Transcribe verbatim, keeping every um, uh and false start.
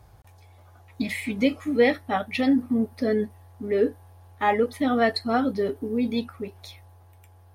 Il fut découvert par John Compton le à l'observatoire de Reedy Creek.